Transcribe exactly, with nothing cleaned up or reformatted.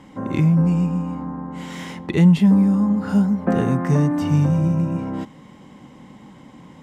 与你变成永恒的个体。